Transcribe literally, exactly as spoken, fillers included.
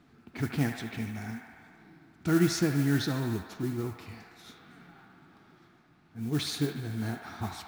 The cancer came back. thirty-seven years old with three little kids. And we're sitting in that hospital.